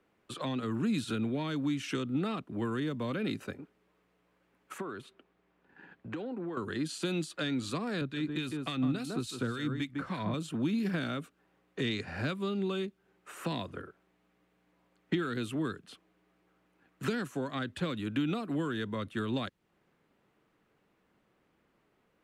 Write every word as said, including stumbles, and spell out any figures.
on a reason why we should not worry about anything. First, don't worry, since anxiety is unnecessary because we have a heavenly Father. Here are his words. Therefore, I tell you, do not worry about your life.